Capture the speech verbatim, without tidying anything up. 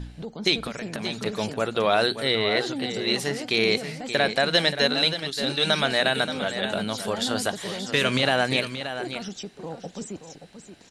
Sí, correctamente, concuerdo al eh, eso que tú dices, que tratar de meter la inclusión de una manera natural, ¿verdad? No forzosa. Pero mira, Daniel,